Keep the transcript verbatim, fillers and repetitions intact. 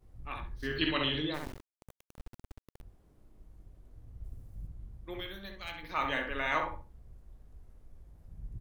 อ่ะซื้อพิมพ์วันนี้หรือยังโรงเรียนเรื่องกลายเป็นข่าวใหญ่ไปแล้ว